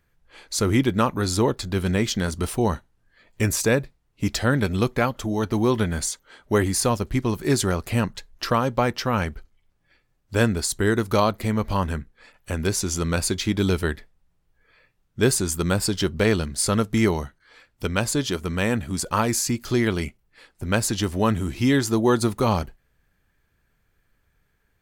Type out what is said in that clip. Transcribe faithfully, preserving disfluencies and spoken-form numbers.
So he did not resort to divination as before. Instead, he turned and looked out toward the wilderness, where he saw the people of Israel camped, tribe by tribe. Then the Spirit of God came upon him, and this is the message he delivered. This is the message of Balaam, son of Beor, the message of the man whose eyes see clearly, the message of one who hears the words of God.